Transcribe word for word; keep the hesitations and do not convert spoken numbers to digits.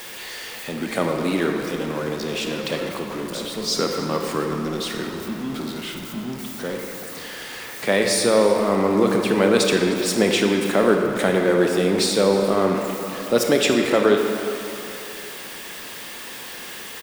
and become a leader within an organization of technical groups. Set them up for an administrative mm-hmm. position. Mm-hmm. Great. Okay, so um, I'm looking through my list here to just make sure we've covered kind of everything. So um, let's make sure we cover